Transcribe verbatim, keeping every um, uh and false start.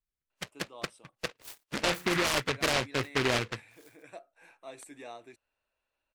Addosso. Ho studiato, troppo, ho studiato. Hai studiato.